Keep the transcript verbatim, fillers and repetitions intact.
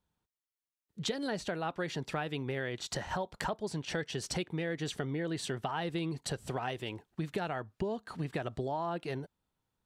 Jen and I started Operation Thriving Marriage to help couples and churches take marriages from merely surviving to thriving. We've got our book, we've got a blog, and